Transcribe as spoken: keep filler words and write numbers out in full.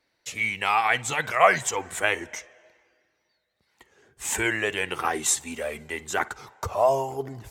China ein Reisumfeld. Fülle den Reis wieder in den Sack. Korn